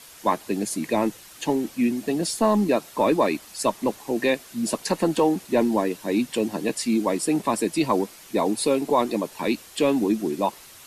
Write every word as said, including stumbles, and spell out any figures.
劃定嘅時間從原定嘅三日改為十六號嘅二十七分鐘，因為喺進行一次衛星發射之後，有相關嘅物體將會回落。